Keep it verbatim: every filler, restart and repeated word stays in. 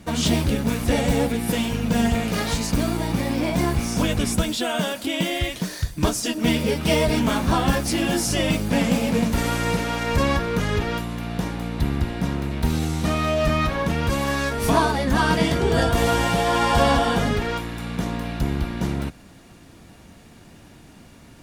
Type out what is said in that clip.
Shake it with everything back. She's moving her hips with a slingshot kick. Must admit you're getting my heart too sick, baby. Falling hard in love.